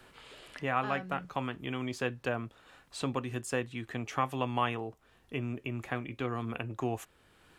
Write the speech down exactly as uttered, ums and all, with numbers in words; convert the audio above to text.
Yeah, I like um, that comment, you know, when he said um, somebody had said you can travel a mile in, in County Durham and go